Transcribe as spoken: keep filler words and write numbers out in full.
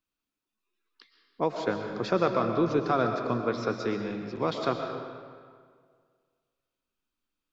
Owszem, posiada pan duży talent konwersacyjny, zwłaszcza w